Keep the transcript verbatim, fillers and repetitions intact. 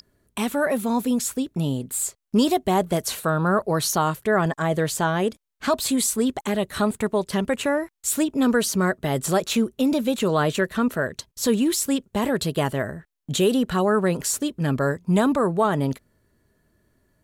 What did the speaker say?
Ever-evolving sleep needs. Need a bed that's firmer or softer on either side? Helps you sleep at a comfortable temperature? Sleep Number Smart Beds let you individualize your comfort, so you sleep better together. J D Power ranks Sleep Number number one in